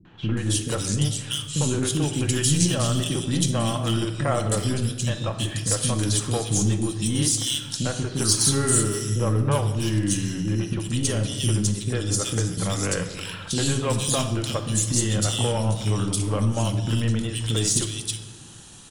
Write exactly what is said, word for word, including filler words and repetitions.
Celui des États-Unis sont des ressources jeudi en Éthiopie dans le cadre d'une intensification des efforts pour négocier un cessez-le-feu dans le nord du, de l'Éthiopie, a indiqué le ministère des Affaires étrangères. Les deux hommes semblent faciliter un accord entre le gouvernement du Premier ministre éthiopien